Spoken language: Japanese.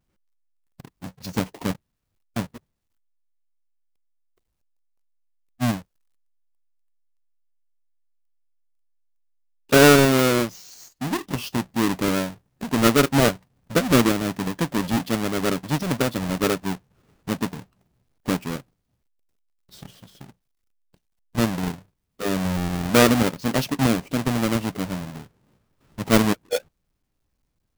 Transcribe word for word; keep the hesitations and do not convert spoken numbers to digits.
自作が。うん。えー、すごい年取っているから、結構長らく、まあ、代々ではないけど、結構じいちゃんが長らく、じいちゃんのばあちゃんが長らくやってて、こいつは。そうそうそう。なんで、あのー、まあでも、その足、もう二人ともななじゅう後半なんで、わかります。